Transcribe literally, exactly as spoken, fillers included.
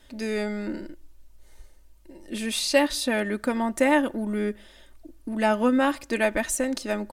de... Je cherche le commentaire ou, le... ou la remarque de la personne qui va me